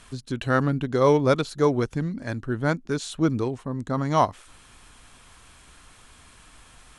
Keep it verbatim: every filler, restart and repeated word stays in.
is determined to go, let us go with him and prevent this swindle from coming off.